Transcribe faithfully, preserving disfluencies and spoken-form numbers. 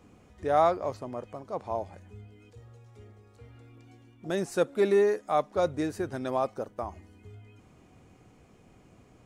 त्याग और समर्पण का भाव है। मैं इन सबके लिए आपका दिल से धन्यवाद करता हूँ।